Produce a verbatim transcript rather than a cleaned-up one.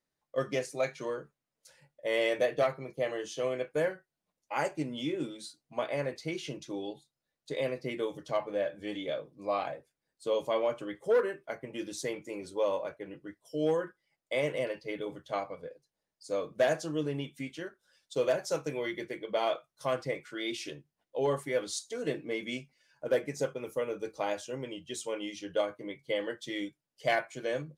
or guest lecturer, and that document camera is showing up there, I can use my annotation tools to annotate over top of that video live. So if I want to record it, I can do the same thing as well. I can record and annotate over top of it. So that's a really neat feature. So that's something where you can think about content creation. Or if you have a student maybe uh, that gets up in the front of the classroom and you just want to use your document camera to capture them